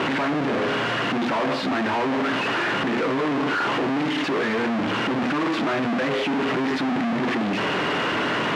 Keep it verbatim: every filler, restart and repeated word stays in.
Wände und salz mein Haupt mit Öl, um mich zu ehren, und würz meinen Becher bis zum Überfließ.